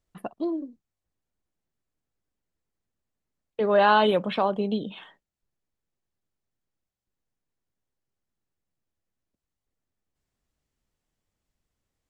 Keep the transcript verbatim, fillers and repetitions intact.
这国家也不是奥地利。